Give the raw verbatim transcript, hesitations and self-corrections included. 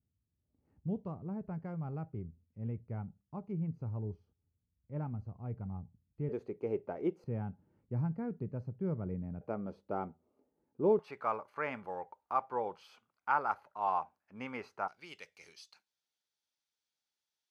Mutta lähdetään käymään läpi. Eli Aki Hintsa halusi elämänsä aikana tietysti kehittää itseään, ja hän käytti tässä työvälineenä tämmöistä Logical Framework Approach L F A nimistä viitekehystä.